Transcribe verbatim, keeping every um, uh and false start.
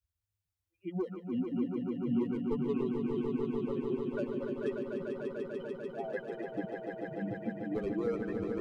Y bueno, y en el fondo los